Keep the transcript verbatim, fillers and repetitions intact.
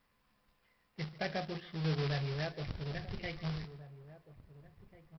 Destaca por su regularidad ortográfica y con